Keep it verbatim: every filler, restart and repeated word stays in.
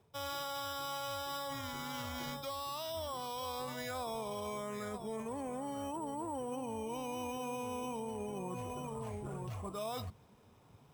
खुदा